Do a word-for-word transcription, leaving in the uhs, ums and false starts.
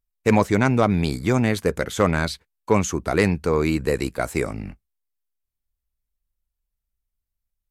emocionando a millones de personas con su talento y dedicación.